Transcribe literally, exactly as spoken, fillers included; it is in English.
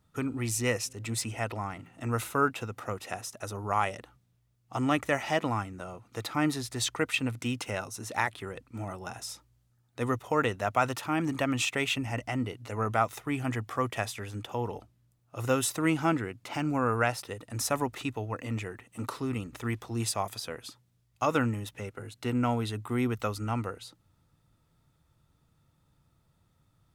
couldn't resist a juicy headline and referred to the protest as a riot. Unlike their headline, though, the Times' description of details is accurate, more or less. They reported that by the time the demonstration had ended, there were about three hundred protesters in total. Of those three hundred, ten were arrested and several people were injured, including three police officers. Other newspapers didn't always agree with those numbers.